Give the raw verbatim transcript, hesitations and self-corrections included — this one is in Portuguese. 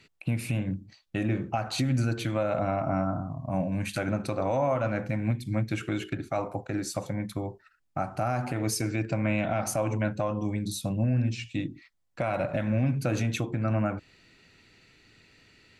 que, enfim, ele ativa e desativa a, a, a- um Instagram toda hora, né? Tem muito, muitas coisas que ele fala porque ele sofre muito ataque. Aí você vê também a saúde mental do Whindersson Nunes, que, cara, é muita gente opinando na